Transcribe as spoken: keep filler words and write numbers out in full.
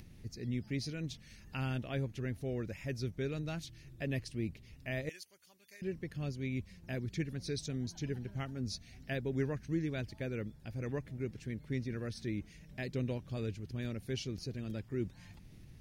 It's a new precedent, and I hope to bring forward the heads of bill on that uh, next week. Uh, it is quite complicated because we uh, we have two different systems, two different departments, uh, but we worked really well together. I've had a working group between Queen's University, uh, Dundalk College, with my own officials sitting on that group.